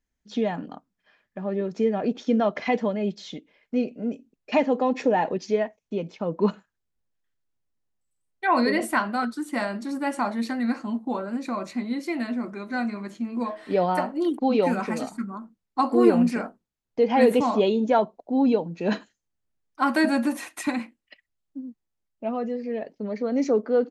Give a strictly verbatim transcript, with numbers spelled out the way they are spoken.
倦了，然后就今天早上一听到开头那一曲，那那开头刚出来，我直接点跳过。让我有点对，想到之前就是在小学生里面很火的那首陈奕迅的那首歌，不知道你有没有听过，叫有啊，《孤《逆行者》还是勇者，什么？哦，《孤勇者》。孤勇者，对，它有一个谐没错。音叫孤勇者。啊，对对对对对。嗯，然后就是怎么说那首歌